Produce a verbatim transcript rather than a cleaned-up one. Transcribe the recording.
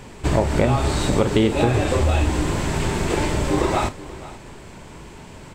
Oke, seperti itu.